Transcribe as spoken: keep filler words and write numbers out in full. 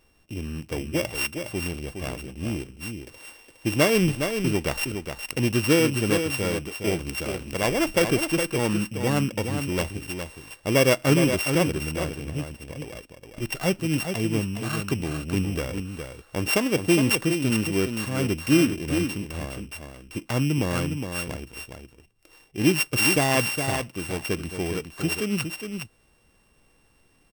in the West for nearly a thousand years. His name, his name is Augustus, Augustus, and he deserves an episode all of his own. But I want to focus just on one of his letters, a letter only discovered in the nineteen eighties, by the way, which opens a remarkable window on some of the things Christians were trying to do in ancient times to undermine slavery. It is a sad fact, as I've said before, that Christians